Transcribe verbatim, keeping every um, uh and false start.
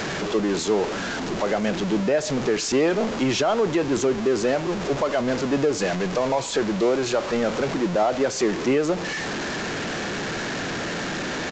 autorizou o pagamento do décimo terceiro e já no dia dezoito de dezembro, o pagamento de dezembro. Então, nossos servidores já têm a tranquilidade e a certeza